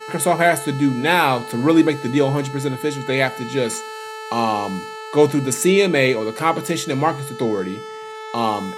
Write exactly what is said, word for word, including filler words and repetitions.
Microsoft has to do now to really make the deal one hundred percent official, they have to just um, go through the C M A, or the Competition and Markets Authority, um,